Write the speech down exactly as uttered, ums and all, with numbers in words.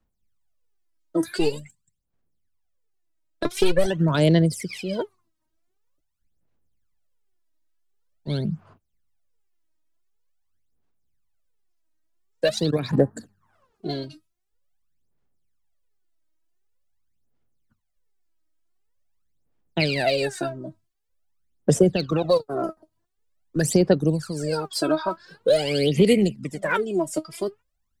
اوكي. طب في بلد معينة نفسك فيها؟ امم. تسافري لوحدك؟ امم. ايوه ايوه فاهمة. بس هي تجربة بس هي تجربة فظيعة بصراحة. آه، غير انك بتتعاملي مع ثقافات